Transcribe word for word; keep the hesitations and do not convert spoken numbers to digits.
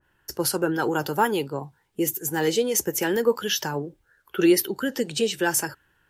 Sposobem na uratowanie go jest znalezienie specjalnego kryształu, który jest ukryty gdzieś w lasach.